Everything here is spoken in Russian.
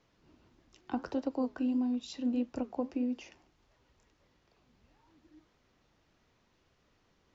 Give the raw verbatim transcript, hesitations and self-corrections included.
а кто такой климович сергей прокопьевич